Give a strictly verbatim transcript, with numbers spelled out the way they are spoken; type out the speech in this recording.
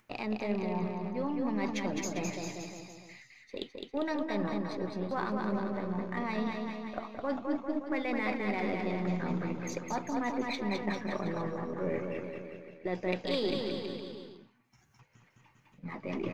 i-enter mo yung mga choices. So, unang tanong, so, so ang unang tanong ay, wag po pala natin lalagyan ng number kasi automatic siya nagkakaroon ng number. Letter A. Natin